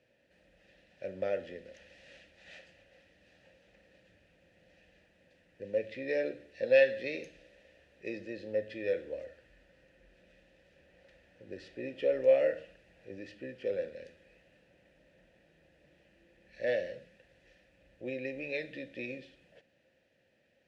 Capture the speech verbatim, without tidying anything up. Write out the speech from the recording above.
al margine. The material energy is this material world. The spiritual world is the spiritual energy. And we living entities